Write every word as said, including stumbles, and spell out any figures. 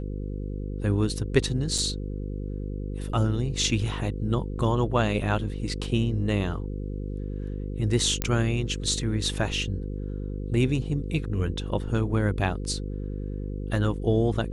There was the bitterness. If only she had not gone away out of his ken now, in this strange, mysterious fashion, leaving him ignorant of her whereabouts, and of all that